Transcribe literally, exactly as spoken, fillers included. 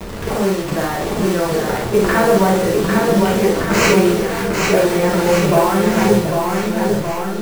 point that, you know, it's kind of like it's kind of like it's kind of like a family bond, kind of bond, kind of bond.